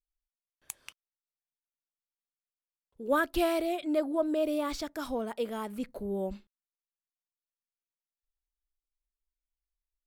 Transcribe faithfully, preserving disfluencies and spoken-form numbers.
Wa kerĩ nĩguo mĩĩrĩ ya Shakahola ĩgathikwo.